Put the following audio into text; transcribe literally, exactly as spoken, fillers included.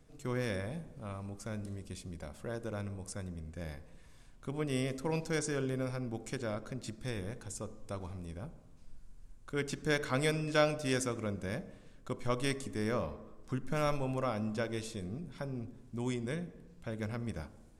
교회에 목사님이 계십니다. 프레드라는 목사님인데 그분이 토론토에서 열리는 한 목회자 큰 집회에 갔었다고 합니다. 그 집회 강연장 뒤에서 그런데 그 벽에 기대어 불편한 몸으로 앉아 계신 한 노인을 발견합니다.